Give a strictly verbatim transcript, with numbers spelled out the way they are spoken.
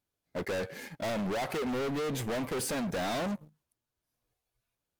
Okay. Um, Rocket Mortgage, one percent down.